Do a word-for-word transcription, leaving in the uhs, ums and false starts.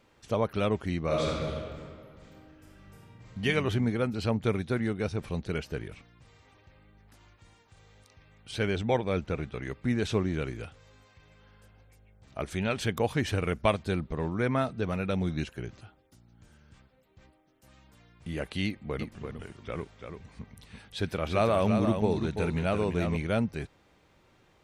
Estaba claro que iba a ganar. Llegan los inmigrantes a un territorio que hace frontera exterior. Se desborda el territorio, pide solidaridad. Al final se coge y se reparte el problema de manera muy discreta. Y aquí, bueno, y, bueno, claro, claro, se traslada, se traslada a un grupo, a un grupo determinado, determinado de inmigrantes